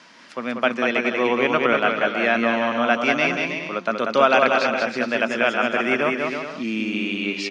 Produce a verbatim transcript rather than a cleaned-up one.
formen parte del equipo de gobierno, pero la alcaldía no, no la tienen, por lo tanto toda la representación de la ciudad la han perdido y